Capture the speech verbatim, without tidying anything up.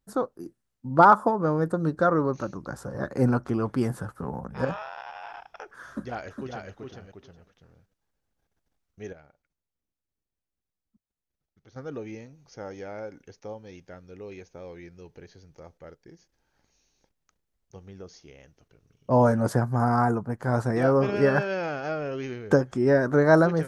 Eso, y bajo, me meto en mi carro y voy para tu casa, ¿ya? En lo que lo piensas, pero, ¿ya? Ah, ya, escúchame, escúchame, escúchame, escúchame. Mira, pensándolo bien, o sea, ya he estado meditándolo y he estado viendo precios en todas partes. dos mil doscientos, pero mira. Oye, no seas malo, me casa, ya, Ya, mira, mira, mira, ya, mira, a ver, ve, ve, ve. ta- que ya, regálame, Escúchame,